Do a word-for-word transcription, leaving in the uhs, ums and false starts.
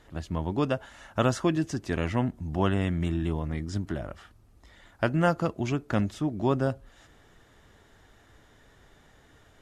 две тысячи восьмого года расходится тиражом более миллиона экземпляров. Однако уже к концу года